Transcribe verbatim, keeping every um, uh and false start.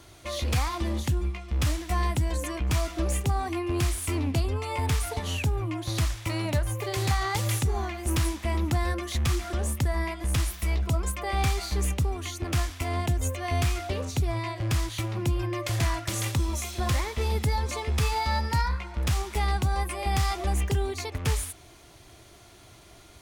Я лежу, пыль в одежде плотным слоем. Я себе не разрешу шаг вперед, стреляет совесть. Мы как бабушки хрустали, за стеклом стоишь и скучно. Благородство и печаль в наших минах как искусство. Проведем чемпионат, у кого диагноз круче, кто